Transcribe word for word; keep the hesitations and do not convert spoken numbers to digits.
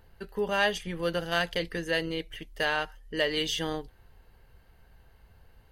Ce courage lui vaudra quelques années plus tard la Légion.